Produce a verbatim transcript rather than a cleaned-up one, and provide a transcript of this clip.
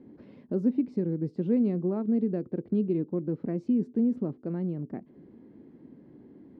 Зафиксирует достижения главный редактор книги рекордов России Станислав Кононенко.